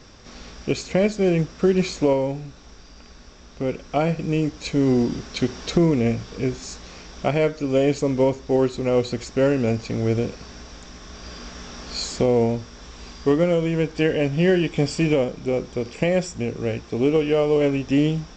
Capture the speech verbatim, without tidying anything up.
It's translating pretty slow, but I need to to tune it. It's I have delays on both boards when I was experimenting with it. So we're gonna leave it there, and here you can see the, the, the transmit rate, the little yellow L E D.